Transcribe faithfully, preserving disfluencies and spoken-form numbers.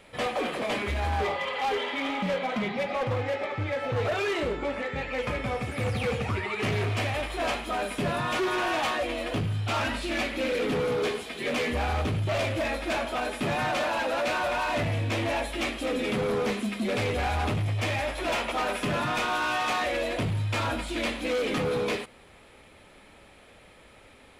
I'm strictly roots.